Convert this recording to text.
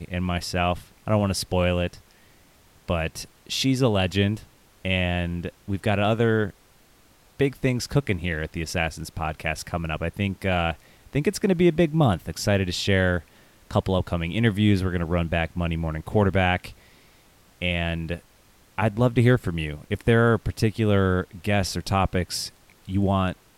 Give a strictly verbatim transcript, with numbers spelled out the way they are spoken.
and myself. I don't want to spoil it, but she's a legend, and we've got other big things cooking here at the Assassins Podcast coming up. I think uh, I think it's going to be a big month. Excited to share a couple upcoming interviews. We're going to run back Monday Morning Quarterback, and I'd love to hear from you. If there are particular guests or topics you want